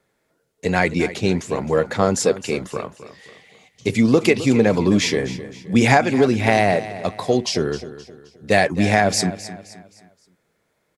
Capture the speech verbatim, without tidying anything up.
an idea came from, where a concept came from. If you look at human evolution, we haven't really had a culture that we have some